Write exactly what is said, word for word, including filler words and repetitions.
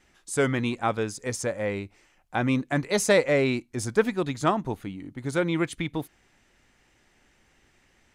so many others, S A A. I mean, and S A A is a difficult example for you because only rich people